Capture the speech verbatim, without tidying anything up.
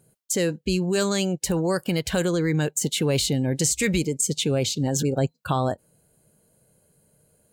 to be willing to work in a totally remote situation or distributed situation, as we like to call it?